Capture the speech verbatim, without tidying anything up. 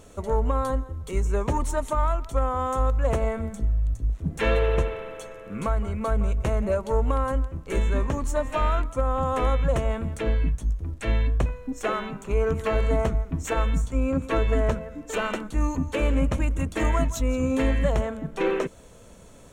The woman is the roots of all problems. Money, money, and the woman is the roots of all problems. Some kill for them, some steal for them, some do iniquity to achieve them.